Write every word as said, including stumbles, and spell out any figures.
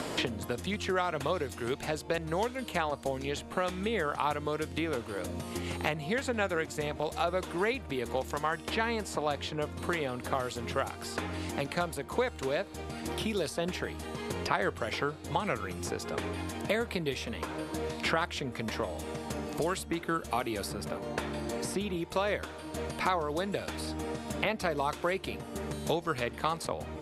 The Future Automotive Group has been Northern California's premier automotive dealer group. And here's another example of a great vehicle from our giant selection of pre-owned cars and trucks. And comes equipped with keyless entry, tire pressure monitoring system, air conditioning, traction control, four-speaker audio system, C D player, power windows, anti-lock braking, overhead console,